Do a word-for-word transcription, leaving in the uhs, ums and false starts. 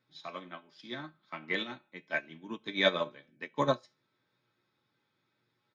Saloi nagusia, jangela eta liburutegia daude, dekorazioa.